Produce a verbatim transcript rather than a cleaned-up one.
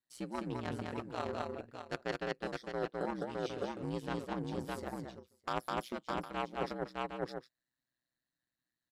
Всего меня запрягало, так это то, что он еще не закончился. А сейчас